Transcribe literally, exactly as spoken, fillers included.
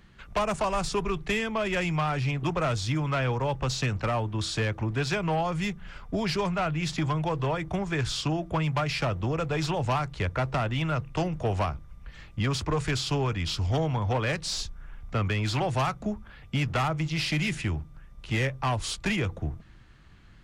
Para falar sobre o tema e a imagem do Brasil na Europa Central do século dezenove, o jornalista Ivan Godoy conversou com a embaixadora da Eslováquia, Katarina Tomková, e os professores Roman Rolets, também eslovaco, e David Širifil, que é austríaco.